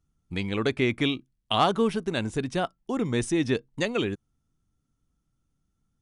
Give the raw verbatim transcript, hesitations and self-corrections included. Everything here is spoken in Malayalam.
നിങ്ങളുടെ കേക്കിൽ ആഘോഷത്തിനനുസരിച്ച ഒരു മെസ്സേജ് ഞങ്ങൾ എഴുതി.